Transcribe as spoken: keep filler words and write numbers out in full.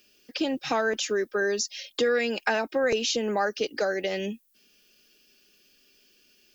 American paratroopers during Operation Market Garden.